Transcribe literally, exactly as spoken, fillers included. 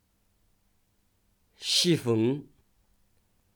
适逢